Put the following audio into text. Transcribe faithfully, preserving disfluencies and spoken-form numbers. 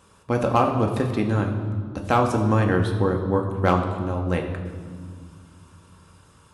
By the autumn of fifty-nine, a thousand miners were at work round Quesnel Lake.